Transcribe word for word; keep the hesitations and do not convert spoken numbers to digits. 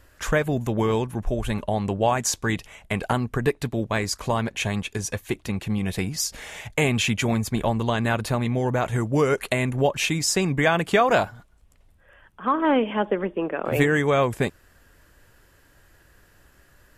travelled the world reporting on the widespread and unpredictable ways climate change is affecting communities. And she joins me on the line now to tell me more about her work and what she's seen. Brianna, kia ora. Hi, how's everything going? Very well, thank you.